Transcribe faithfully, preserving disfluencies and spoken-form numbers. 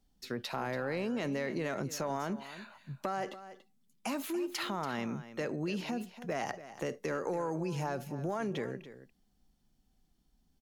retiring and they're, you know, and so on. But every time that we have bet that there, or we have wondered